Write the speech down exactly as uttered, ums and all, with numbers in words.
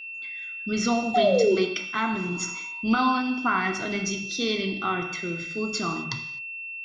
resolving to make amends, Merlin plans on educating Arthur full-time.